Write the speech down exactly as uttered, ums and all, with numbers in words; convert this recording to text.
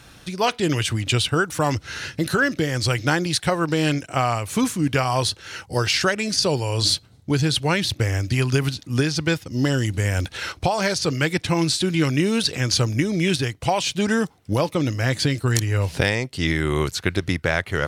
Reluctant, which we just heard from, and current bands like nineties cover band uh, Foo Foo Dolls or shredding solos with his wife's band, the Elizabeth Mary Band. Paul has some Megatone studio news and some new music. Paul Schluter, welcome to Max Inc Radio. Thank you. It's good to be back here